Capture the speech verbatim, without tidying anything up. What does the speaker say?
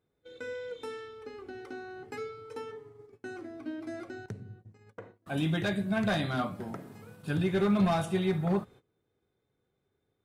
अली बेटा कितना टाइम है आपको? जल्दी करो, नमाज के लिए बहुत